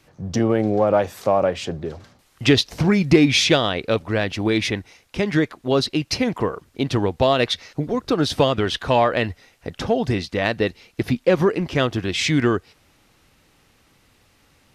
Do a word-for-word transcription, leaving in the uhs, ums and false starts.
doing what I thought I should do. Just three days shy of graduation, Kendrick was a tinkerer into robotics who worked on his father's car and had told his dad that if he ever encountered a shooter,